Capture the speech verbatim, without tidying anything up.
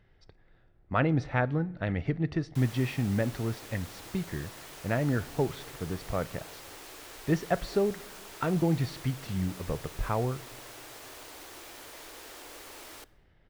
My name is Hadlin. I'm a hypnotist, magician, mentalist, and speaker, and I'm your host for this podcast. This episode, I'm going to speak to you about the power